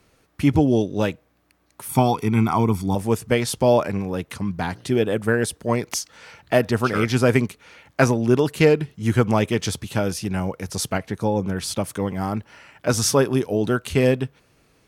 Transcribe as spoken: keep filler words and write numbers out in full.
people will like fall in and out of love with baseball and like come back to it at various points at different sure. ages. I think as a little kid, you can like it just because, you know, it's a spectacle and there's stuff going on. As a slightly older kid,